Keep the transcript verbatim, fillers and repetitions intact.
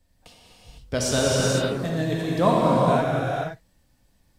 Best setup. And then if we don't run it back,